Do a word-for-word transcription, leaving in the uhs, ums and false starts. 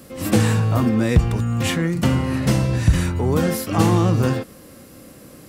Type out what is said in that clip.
a maple tree with all the